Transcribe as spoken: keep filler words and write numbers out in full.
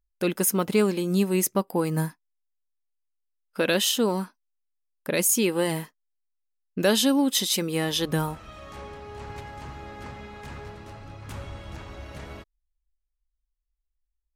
только смотрел лениво и спокойно. Хорошо. Красивая. Даже лучше, чем я ожидал.